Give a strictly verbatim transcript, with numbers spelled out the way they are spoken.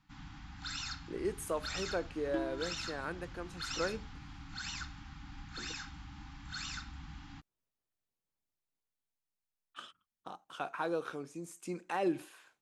لقيت صفحتك يا باشا. عندك كام سبسكرايب؟ حاجة وخمسين ستين ألف.